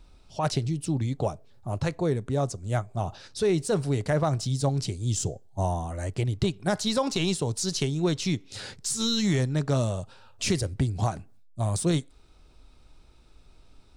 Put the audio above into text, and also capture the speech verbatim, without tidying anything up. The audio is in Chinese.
花钱去住旅馆啊，太贵了不要怎么样啊，所以政府也开放集中检疫所啊，来给你订。那集中检疫所之前因为去支援那个确诊病患啊，所以